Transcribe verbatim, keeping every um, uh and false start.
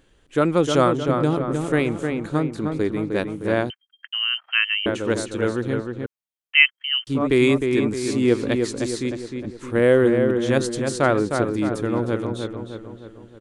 Jean Valjean could not refrain from contemplating that vast which rested over him. He bathed in the sea of ecstasy and prayer in the majestic silence of the eternal heavens.